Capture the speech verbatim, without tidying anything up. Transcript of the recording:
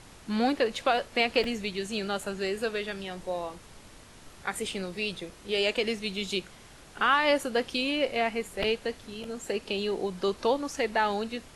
Muita, tipo, tem aqueles videozinhos, nossa, às vezes eu vejo a minha avó assistindo o vídeo, e aí aqueles vídeos de, ah, essa daqui é a receita que não sei quem, o, o doutor não sei da onde